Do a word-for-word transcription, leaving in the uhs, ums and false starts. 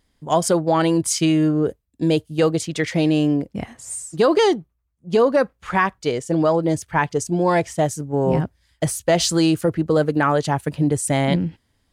Also wanting to make yoga teacher training, yes, yoga yoga practice and wellness practice more accessible, yep. especially for people of acknowledged African descent. Mm.